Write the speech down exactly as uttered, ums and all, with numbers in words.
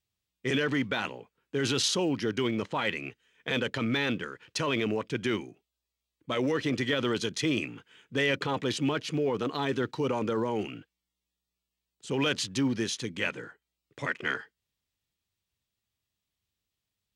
In every battle, there's a soldier doing the fighting and a commander telling him what to do. By working together as a team, they accomplish much more than either could on their own. So let's do this together, partner.